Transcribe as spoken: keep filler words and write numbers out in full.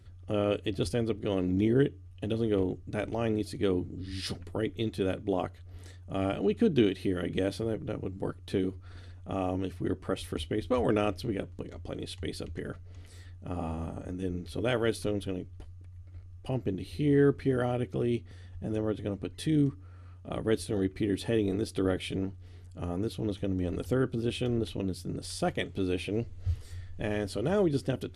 uh, it just ends up going near it and doesn't go, that line needs to go right into that block. Uh, and we could do it here, I guess, and that, that would work too um, if we were pressed for space, but we're not, so we got, we got plenty of space up here. Uh, and then, so that redstone's going to pump into here periodically, and then we're going to put two uh, redstone repeaters heading in this direction. Uh, this one is going to be in the third position, this one is in the second position. And so now we just have to